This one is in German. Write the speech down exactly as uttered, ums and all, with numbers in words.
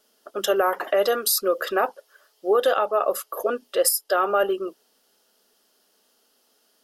Unterlag Adams nur knapp, wurde aber aufgrund des damaligen